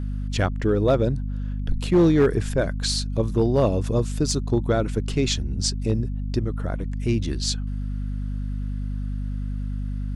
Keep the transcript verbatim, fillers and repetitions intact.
Chapter eleven, Peculiar Effects of the Love of Physical Gratifications in Democratic Ages.